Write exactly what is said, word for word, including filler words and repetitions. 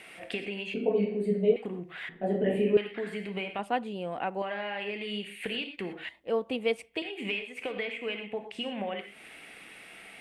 Porque tem gente que come ele cozido bem cru, mas eu prefiro ele cozido bem passadinho. Agora, ele frito, eu tem vezes, tem vezes que eu deixo ele um pouquinho mole.